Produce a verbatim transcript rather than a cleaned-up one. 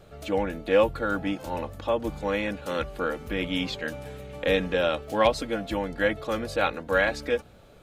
joining Dale Kirby on a public land hunt for a Big Eastern. And uh, we're also going to join Greg Clements out in Nebraska.